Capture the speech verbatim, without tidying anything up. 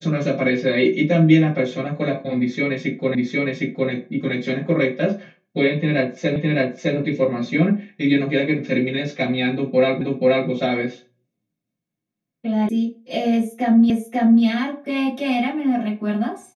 persona desaparece de ahí. Y también las personas con las condiciones y condiciones y, conec- y conexiones correctas pueden tener acceso, tener acceso a tu información y Dios no quiera que te termines cambiando por algo, por algo, ¿sabes? Claro, sí. Es cambiar, es cambiar, ¿qué, qué era? ¿Me lo recuerdas?